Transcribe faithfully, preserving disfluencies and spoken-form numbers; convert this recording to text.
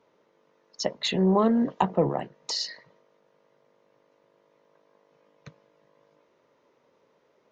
Section one, upper right.